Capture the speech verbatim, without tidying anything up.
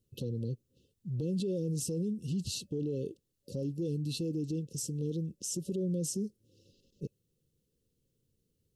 tanımak. Bence yani senin hiç böyle kaygı, endişe edeceğin kısımların sıfır olması